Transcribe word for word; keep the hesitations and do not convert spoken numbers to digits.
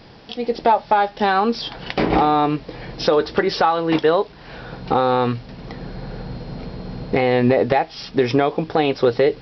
I think it's about five pounds, um, so it's pretty solidly built, um, and that's there's no complaints with it.